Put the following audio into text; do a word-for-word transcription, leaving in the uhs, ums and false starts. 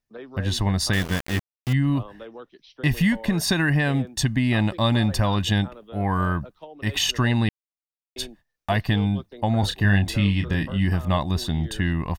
I just want to say that if you if you consider him to be an unintelligent or extremely, I can almost guarantee that you have not listened to a